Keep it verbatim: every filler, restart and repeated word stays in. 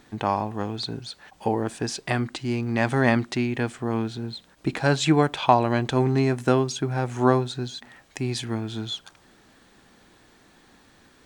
and all roses. Orifice emptying, never emptied of roses. Because you are tolerant only of those who have roses, these roses.